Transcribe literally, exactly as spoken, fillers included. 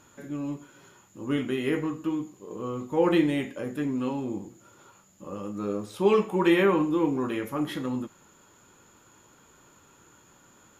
you know, we'll be able to uh, coordinate. I think no uh, the soul கூடயே வந்து உங்களுடைய ஃபங்க்ஷனை வந்து